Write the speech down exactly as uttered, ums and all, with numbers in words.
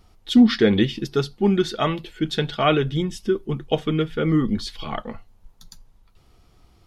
Zuständig ist das Bundesamt für zentrale Dienste und offene Vermögensfragen.